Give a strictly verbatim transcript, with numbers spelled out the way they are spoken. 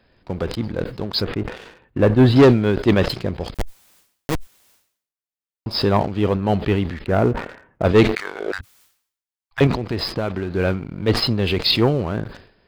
compatible. Donc ça fait la deuxième thématique importante, c'est l'environnement péribuccal, avec euh, incontestable de la médecine d'injection, hein,